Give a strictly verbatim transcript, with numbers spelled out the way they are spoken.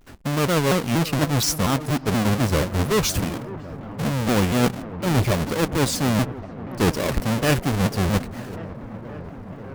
Maar wel eentje met een staat die onder dezelfde borst viel. Een mooie, elegante oplossing, tot achttien dertig natuurlijk.